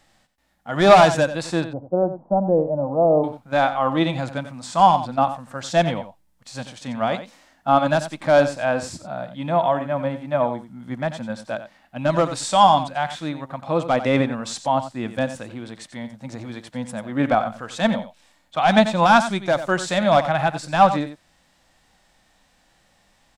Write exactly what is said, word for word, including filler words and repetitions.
I realize that this is the third Sunday in a row that our reading has been from the Psalms and not from First Samuel, which is interesting, right? Um, and that's because, as uh, you know, already know, many of you know, we've, we've mentioned this, that a number of the Psalms actually were composed by David in response to the events that he was experiencing, things that he was experiencing that we read about in First Samuel. So I mentioned last week that First Samuel, I kind of had this analogy.